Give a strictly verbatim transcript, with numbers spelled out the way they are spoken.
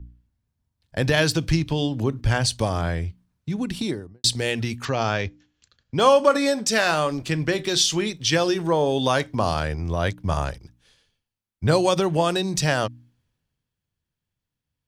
And as the people would pass by, you would hear Miss Mandy cry, "Nobody in town can bake a sweet jelly roll like mine, like mine. No other one in town."